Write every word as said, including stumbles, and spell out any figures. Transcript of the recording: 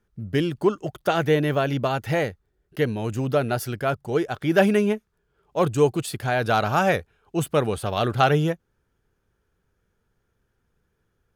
بالکل اکتا دینے والی بات ہے کہ موجودہ نسل کا کوئی عقیدہ ہی نہیں ہے اور جو کچھ سکھایا جا رہا ہے اس پر وہ سوال اٹھا رہی ہے۔